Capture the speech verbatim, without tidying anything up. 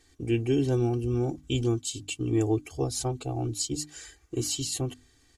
de deux amendements identiques, numéros trois cent quarante-six et six cent trente.